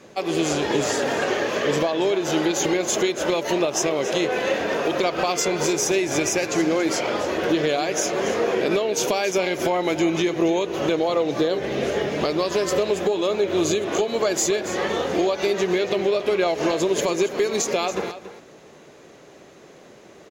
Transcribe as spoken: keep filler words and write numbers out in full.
Os, os, os valores de investimentos feitos pela Fundação aqui ultrapassam dezesseis, dezessete milhões de reais. Não se faz a reforma de um dia para o outro, demora um tempo, mas nós já estamos bolando, inclusive, como vai ser o atendimento ambulatorial, que nós vamos fazer pelo Estado.